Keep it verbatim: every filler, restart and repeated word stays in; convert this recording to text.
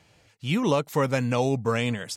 You look for the no-brainers.